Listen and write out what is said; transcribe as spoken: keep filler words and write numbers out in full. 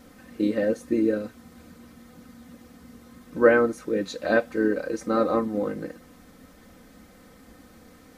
he has the uh, round switch after it's not on one.